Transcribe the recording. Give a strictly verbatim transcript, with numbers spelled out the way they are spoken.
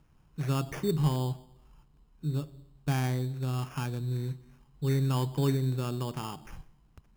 The people the, by the Academy will not go in the load-up.